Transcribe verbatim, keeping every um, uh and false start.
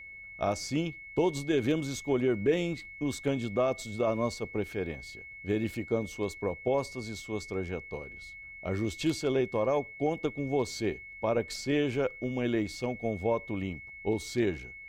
Assim, todos devemos escolher bem os candidatos da nossa preferência, verificando suas propostas e suas trajetórias. A Justiça Eleitoral conta com você para que seja uma eleição com voto limpo, ou seja,